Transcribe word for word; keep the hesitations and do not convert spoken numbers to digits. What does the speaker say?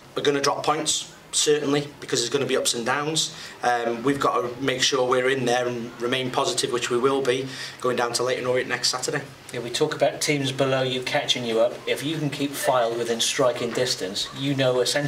are going to drop points, certainly, because there's going to be ups and downs. Um, we've got to make sure we're in there and remain positive, which we will be, going down to Leyton Orient next Saturday. Yeah, we talk about teams below you catching you up. If you can keep Fylde within striking distance, you know essentially